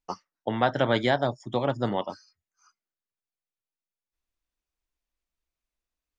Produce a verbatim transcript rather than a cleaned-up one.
on va treballar de fotògraf de moda.